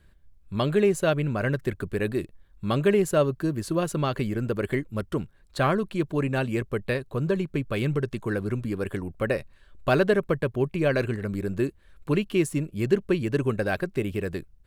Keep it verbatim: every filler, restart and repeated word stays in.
மங்களேசாவின் மரணத்திற்குப் பிறகு, மங்களேசாவுக்கு விசுவாசமாக இருந்தவர்கள் மற்றும் சாளுக்கியப் போரினால் ஏற்பட்ட கொந்தளிப்பைப் பயன்படுத்திக் கொள்ள விரும்பியவர்கள் உட்பட பலதரப்பட்ட போட்டியாளர்களிடமிருந்து புலிகேசின் எதிர்ப்பை எதிர்கொண்டதாகத் தெரிகிறது.